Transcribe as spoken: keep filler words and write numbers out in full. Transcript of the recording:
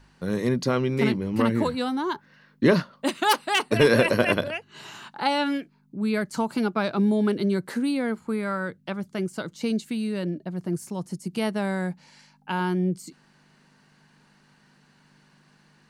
Uh, anytime you need I, me, I'm right here. Can I quote you on that? Yeah. um, we are talking about a moment in your career where everything sort of changed for you and everything slotted together. And